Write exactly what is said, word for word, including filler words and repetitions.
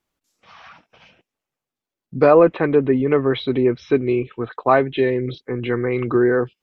Bell attended the University of Sydney with Clive James and Germaine Greer.